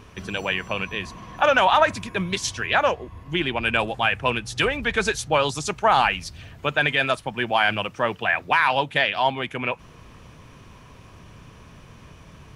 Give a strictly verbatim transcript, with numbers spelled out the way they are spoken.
to know where your opponent is. I don't know. I like to keep the mystery. I don't really want to know what my opponent's doing because it spoils the surprise. But then again, that's probably why I'm not a pro player. Wow, okay. Armory coming up.